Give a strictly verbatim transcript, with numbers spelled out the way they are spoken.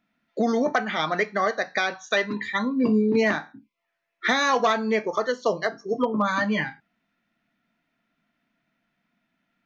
กูรู้ว่าปัญหามันเล็กน้อยแต่การเซ็นครั้งหนึ่งเนี่ยห้าวันเนี่ยกว่าเขาจะส่งแอปพูฟลงมาเนี่ย